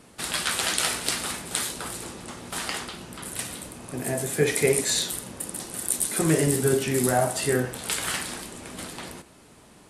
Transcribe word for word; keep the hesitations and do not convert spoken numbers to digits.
Gonna add the fish cakes. Come in individually wrapped here.